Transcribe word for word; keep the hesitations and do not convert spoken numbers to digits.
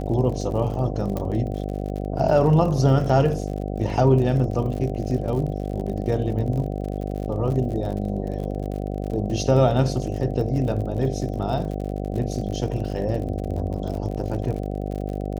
كورة بصراحة كان رهيب. آه، رونالدو زي ما انت عارف بيحاول يعمل دبل كيك كتير قوي وبيتجلي منه. فالراجل يعني آه، بيشتغل على نفسه في الحتة دي. لما لبست معاه لبست بشكل خيالي. يعني انا حتى فاكر